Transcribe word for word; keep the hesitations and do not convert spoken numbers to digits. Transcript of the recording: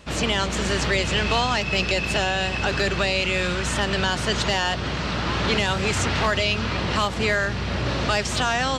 sixteen ounces is reasonable. I think it's a, a good way to send the message that, you know, he's supporting healthier lifestyle.